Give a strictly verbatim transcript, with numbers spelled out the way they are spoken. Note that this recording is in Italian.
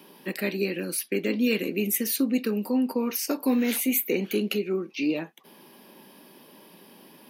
la carriera ospedaliera e vinse subito un concorso come assistente in chirurgia.